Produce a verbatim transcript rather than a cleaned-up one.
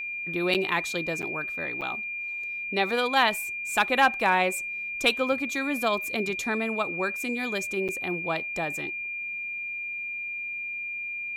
doing actually doesn't work very well. Nevertheless, suck it up, guys. Take a look at your results and determine what works in your listings and what doesn't.